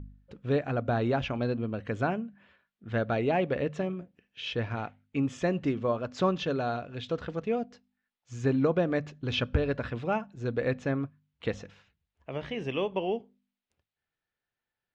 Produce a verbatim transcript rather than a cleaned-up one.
ועל הבעיה שעומדת במרכזן, והבעיה היא בעצם שהאינסנטיב או הרצון של הרשתות חברתיות זה לא באמת לשפר את החברה, זה בעצם כסף. אבל אחי, זה לא ברור?